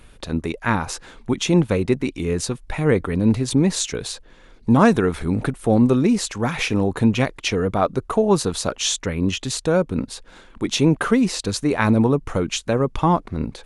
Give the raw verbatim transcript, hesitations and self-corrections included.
and the ass, which invaded the ears of Peregrine and his mistress, neither of whom could form the least rational conjecture about the cause of such strange disturbance, which increased as the animal approached their apartment.